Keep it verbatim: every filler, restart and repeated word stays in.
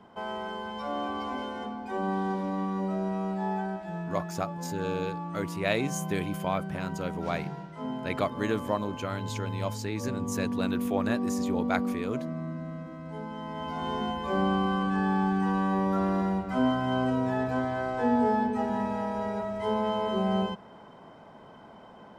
Rocks up to O T As, thirty-five pounds overweight. They got rid of Ronald Jones during the off-season and said, Leonard Fournette, this is your backfield.